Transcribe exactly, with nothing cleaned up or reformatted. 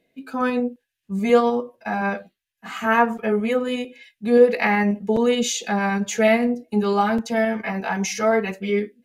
Bitcoin will uh, have a really good and bullish uh, trend in the long term, and I'm sure that we